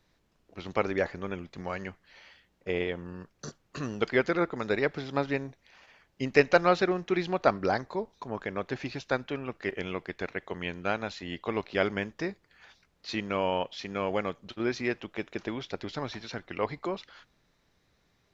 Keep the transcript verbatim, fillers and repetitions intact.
pues un par de viajes, ¿no? En el último año. Em, lo que yo te recomendaría, pues es más bien intenta no hacer un turismo tan blanco, como que no te fijes tanto en lo que en lo que te recomiendan así coloquialmente, sino, sino bueno, tú decides tú qué, qué te gusta. ¿Te gustan los sitios arqueológicos?